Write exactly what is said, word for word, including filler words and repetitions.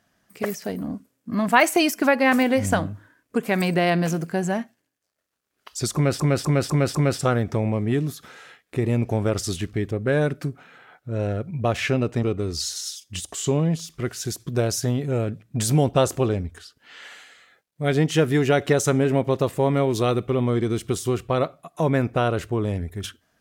Que é isso aí, não, não vai ser isso que vai ganhar a minha eleição. Uhum. Porque a minha ideia é a mesma do Cazé. Vocês começam, começam, começam, começam, começaram, então, o Mamilos, querendo conversas de peito aberto, uh, baixando a temperatura das discussões, para que vocês pudessem uh, desmontar as polêmicas. A gente já viu já que essa mesma plataforma é usada pela maioria das pessoas para aumentar as polêmicas.